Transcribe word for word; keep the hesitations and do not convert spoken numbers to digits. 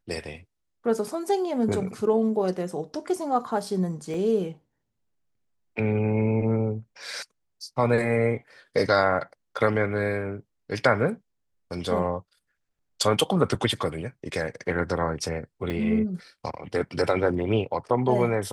네네. 그래서 선생님은 좀 그, 그런 거에 대해서 어떻게 생각하시는지. 음, 선행, 그러니까, 그러면은, 일단은, 네. 먼저, 저는 조금 더 듣고 싶거든요. 이게, 예를 들어, 이제, 우리, 음, 어, 내, 내담자님이 어떤 네. 부분에서